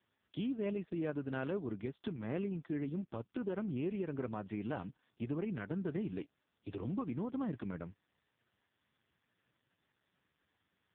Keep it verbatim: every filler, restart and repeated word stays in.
Key வேலை செய்யாததுனால ஒரு guest மேலையும் கீழையும் பத்து தரம் ஏறி இறங்குற மாதிரி எல்லாம் இதுவரை நடந்ததே இல்லை. இது ரொம்ப வினோதமா இருக்கு மேடம்.